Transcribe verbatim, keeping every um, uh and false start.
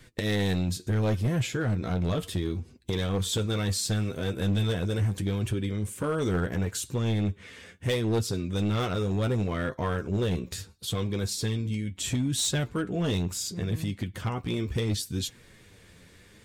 And they're like, yeah, sure, I'd, I'd love to, you know. So then I send, and then and then I have to go into it even further and explain, hey, listen, the knot and the wedding wire aren't linked, so I'm going to send you two separate links, mm-hmm. and if you could copy and paste this